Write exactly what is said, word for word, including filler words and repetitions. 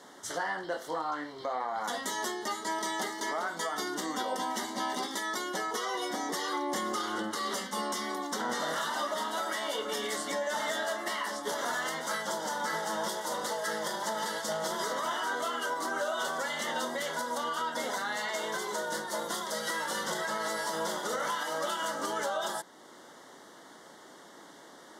Sand a flying by. Run, run, Rudolph. Out on the reindeers, you know you're the mastermind. Run, run, Rudolph, ran a bit far behind. Run, run, Rudolph.